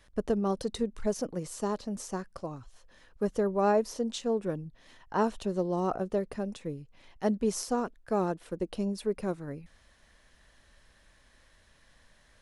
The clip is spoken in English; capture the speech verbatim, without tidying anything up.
But the multitude presently sat in sackcloth, with their wives and children, after the law of their country, and besought God for the king's recovery.